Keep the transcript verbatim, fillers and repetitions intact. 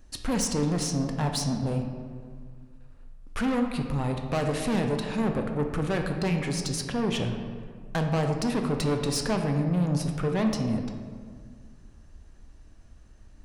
Presti listened absently. Preoccupied by the fear that Herbert would provoke a dangerous disclosure, and by the difficulty of discovering a means of preventing it,